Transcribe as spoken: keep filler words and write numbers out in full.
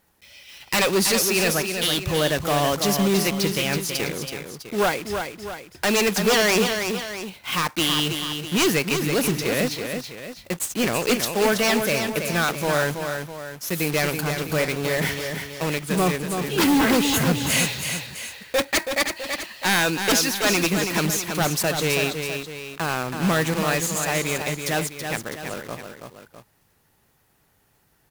And it was just seen as like apolitical, just music to dance to. Right, right, right. I mean, it's very happy music if you listen to it. It's, you know, it's for dancing. It's not for sitting down and contemplating your own existence. Um, it's just funny because it comes from such a um, marginalized society, and it does become very political.